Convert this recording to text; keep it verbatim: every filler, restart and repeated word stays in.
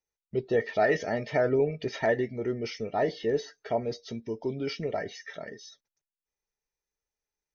Mit der Kreiseinteilung des Heiligen Römischen Reiches kam es zum Burgundischen Reichskreis.